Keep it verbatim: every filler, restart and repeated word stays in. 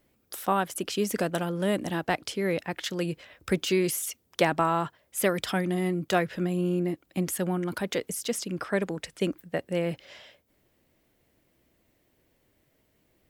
five, six years ago that I learned that our bacteria actually produce GABA, serotonin, dopamine, and so on. Like I just, it's just incredible to think that they're